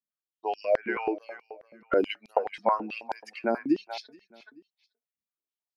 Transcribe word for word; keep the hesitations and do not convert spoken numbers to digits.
dolaylı yoldan, ölümle mutfağından etkilendiği için